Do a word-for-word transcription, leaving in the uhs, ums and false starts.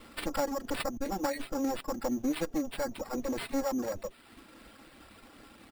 కార్యవర్గ సభ్యులు వైఎస్ఆర్ నియోజకవర్గం బీజేపీ ఇన్ఛార్జ్ అంతల శ్రీరాములు యాదవ్.